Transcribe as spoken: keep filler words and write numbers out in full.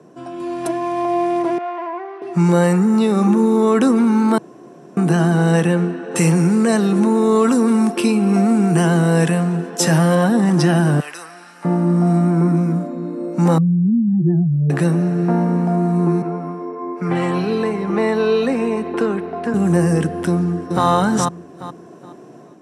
മഞ്ഞു മൂടും മന്ദാരം തെന്നൽ മൂളും കിന്നാരം ചാഞ്ചാടും മാരാഗം മെല്ലെ മെല്ലെ തൊട്ടുണർത്തും ആ